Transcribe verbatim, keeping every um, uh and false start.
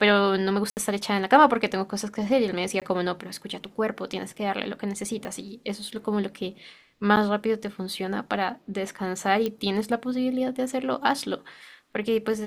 pero no me gusta estar echada en la cama porque tengo cosas que hacer. Y él me decía como, no, pero escucha tu cuerpo, tienes que darle lo que necesitas. Y eso es lo, como lo que más rápido te funciona para descansar y tienes la posibilidad de hacerlo, hazlo. Porque pues